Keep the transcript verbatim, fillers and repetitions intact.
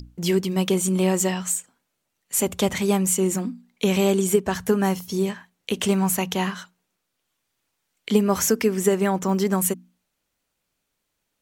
duo du magazine Les Others. Cette quatrième saison est réalisée par Thomas Fir et Clément Saccard. Les morceaux que vous avez entendus dans cette